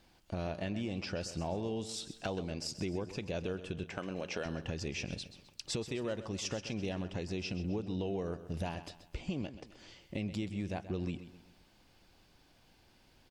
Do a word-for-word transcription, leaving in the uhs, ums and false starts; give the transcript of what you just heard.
uh, and the interest and all those elements, they work together to determine what your amortization is. So theoretically, stretching the amortization would lower that payment and give you that relief.